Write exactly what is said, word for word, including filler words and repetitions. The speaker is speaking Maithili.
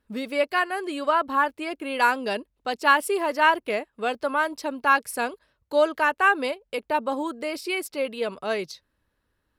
विवेकानन्द युवा भारती क्रीड़ाङ्गन पचासी हजार के वर्तमान क्षमताक सङ्ग कोलकातामे एकटा बहुउद्देशीय स्टेडियम अछि।